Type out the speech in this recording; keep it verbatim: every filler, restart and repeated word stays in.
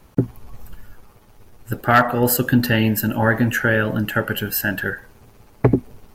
The park also contains an Oregon Trail Interpretive Center.